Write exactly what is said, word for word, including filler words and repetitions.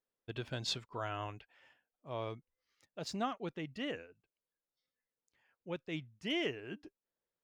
the defensive ground. Uh, that's not what they did. What they did